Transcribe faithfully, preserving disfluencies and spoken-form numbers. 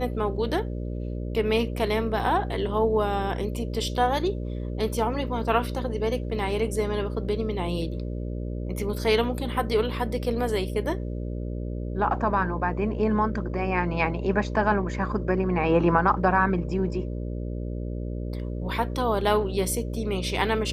كانت موجودة كمية كلام بقى اللي هو انتي بتشتغلي، انتي عمرك ما هتعرفي تاخدي بالك من عيالك زي ما انا باخد بالي من عيالي. انتي متخيلة ممكن حد يقول لحد كلمة زي كده؟ لا طبعا. وبعدين ايه المنطق ده؟ يعني يعني ايه بشتغل ومش هاخد بالي من عيالي؟ ما انا اقدر اعمل دي ودي. وحتى ولو يا ستي ماشي انا مش